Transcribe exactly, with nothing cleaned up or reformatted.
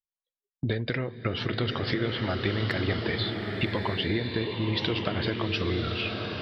Dentro, los frutos cocidos se mantienen calientes, y por consiguiente listos para ser consumidos.